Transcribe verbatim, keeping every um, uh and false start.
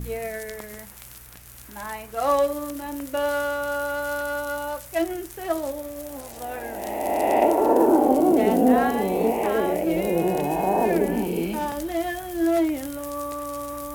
Here, my golden book and silver, and I have here